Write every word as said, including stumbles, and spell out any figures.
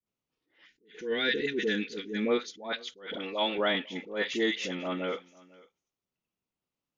provide evidence of the most widespread and long-ranging glaciation on Earth.